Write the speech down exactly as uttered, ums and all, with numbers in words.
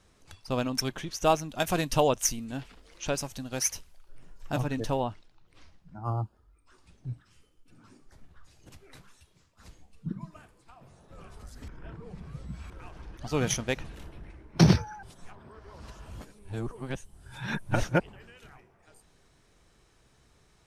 So, wenn unsere Creeps da sind, einfach den Tower ziehen, ne? Scheiß auf den Rest. Einfach okay. Den Tower. Ja. Achso, der ist schon weg.